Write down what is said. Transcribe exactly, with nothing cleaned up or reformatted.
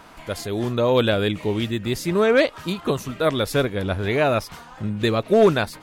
la segunda ola del covid diecinueve y consultarle acerca de las llegadas de vacunas